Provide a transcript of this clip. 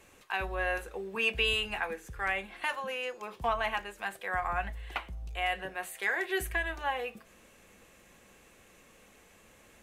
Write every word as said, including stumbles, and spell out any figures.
I was weeping, I was crying heavily while I had this mascara on, and the mascara just kind of like